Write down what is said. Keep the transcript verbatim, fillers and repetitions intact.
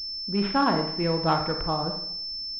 Besides, the old doctor paused,